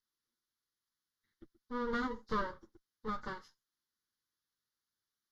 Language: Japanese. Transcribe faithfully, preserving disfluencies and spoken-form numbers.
もうなんと、なんか、